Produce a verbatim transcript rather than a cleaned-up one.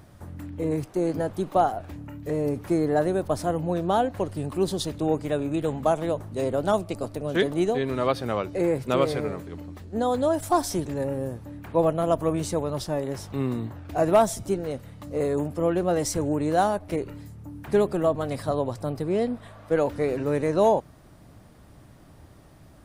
Este, una tipa eh, que la debe pasar muy mal porque incluso se tuvo que ir a vivir a un barrio de aeronáuticos, tengo ¿Sí? entendido. Sí, en una base naval. Este, una base aeronáutica. No, no es fácil eh, gobernar la provincia de Buenos Aires. Mm. Además tiene eh, un problema de seguridad que creo que lo ha manejado bastante bien, pero que lo heredó.